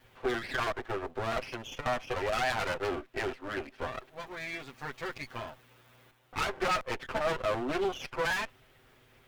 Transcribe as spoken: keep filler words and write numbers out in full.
clear shot because of brush and stuff, so yeah, I had a, it was, it was really fun. What were you using for a turkey call? I've got, it's called a Little Scrat.